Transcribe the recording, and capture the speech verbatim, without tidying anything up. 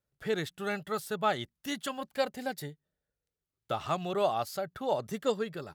ବୁଫେ ରେଷ୍ଟୁରାଣ୍ଟର ସେବା ଏତେ ଚମତ୍କାର ଥିଲା ଯେ, ତାହା ମୋର ଆଶାଠୁ ଅଧିକ ହୋଇଗଲା!